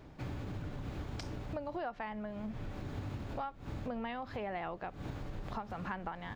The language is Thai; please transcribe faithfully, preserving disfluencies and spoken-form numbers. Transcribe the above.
มึงก็คุยกับแฟนมึงว่ามึงไม่โอเคแล้วกับความสัมพันธ์ตอนเนี้ย